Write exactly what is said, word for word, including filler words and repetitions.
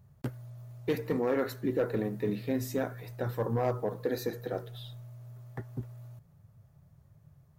Este modelo explica que la inteligencia está formada por tres estratos.